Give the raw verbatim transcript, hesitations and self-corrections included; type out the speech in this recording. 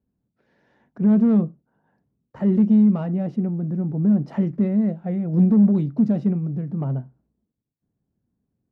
그래가지고 달리기 많이 하시는 분들은 보면 잘 때 아예 운동복 입고 자시는 분들도 많아.